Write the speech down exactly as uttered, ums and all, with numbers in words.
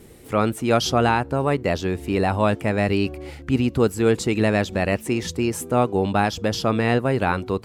Francia saláta vagy dezsőféle halkeverék, pirított zöldséglevesbe recés tészta, gombás besamel vagy rántott